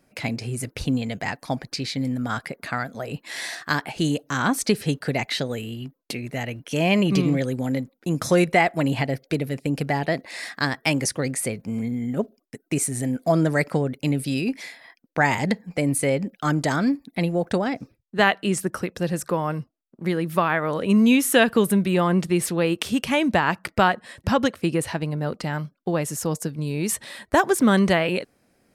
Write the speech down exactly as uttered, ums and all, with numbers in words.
came to his opinion about competition in the market currently. Uh, he asked if he could actually do that again. He didn't mm. really want to include that when he had a bit of a think about it. Uh, Angus Grigg said, nope, this is an on-the-record interview. Brad then said, I'm done, and he walked away. That is the clip that has gone really viral in news circles and beyond this week. He came back, but public figures having a meltdown, always a source of news. That was Monday.